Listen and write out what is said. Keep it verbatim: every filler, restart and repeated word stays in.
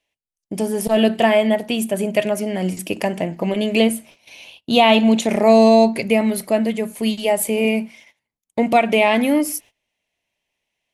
Entonces solo traen artistas internacionales que cantan como en inglés y hay mucho rock. Digamos, cuando yo fui hace un par de años,